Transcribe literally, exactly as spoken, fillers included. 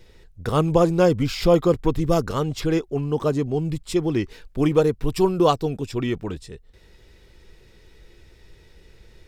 গানবাজনায় বিস্ময়কর প্রতিভা গান ছেড়ে অন্য কাজে মন দিচ্ছে বলে পরিবারে প্রচণ্ড আতঙ্ক ছড়িয়ে পড়েছে।